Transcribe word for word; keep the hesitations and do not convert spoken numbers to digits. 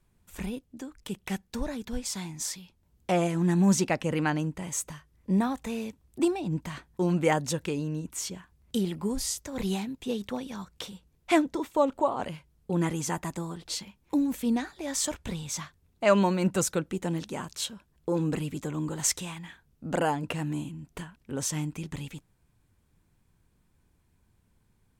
Freddo che cattura i tuoi sensi. È una musica che rimane in testa. Note di menta. Un viaggio che inizia. Il gusto riempie i tuoi occhi. È un tuffo al cuore. Una risata dolce. Un finale a sorpresa. È un momento scolpito nel ghiaccio. Un brivido lungo la schiena. Branca menta. Lo senti il brivido?